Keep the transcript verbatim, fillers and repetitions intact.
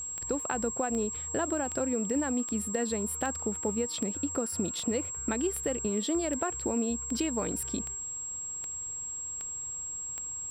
a dokładniej Laboratorium Dynamiki Zderzeń Statków Powietrznych i Kosmicznych, magister inżynier Bartłomiej Dziewoński.